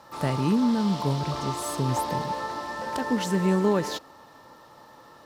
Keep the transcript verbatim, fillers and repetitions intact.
в старинном городе Суздале. Так уж завелось,